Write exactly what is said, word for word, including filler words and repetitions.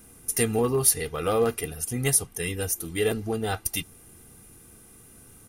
De este modo se evaluaba que las líneas obtenidas tuvieran buena aptitud.